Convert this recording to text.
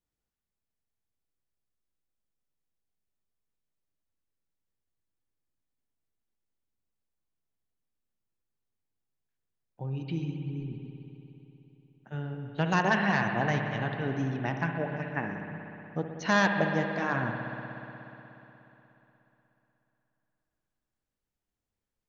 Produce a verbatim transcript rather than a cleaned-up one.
โอ้ยดีเออแล้วร้านอาหารอะไรอย่างเงี้ยแล้วเธอดีไหมอาหงอาหารรสชาติบรรยากาศ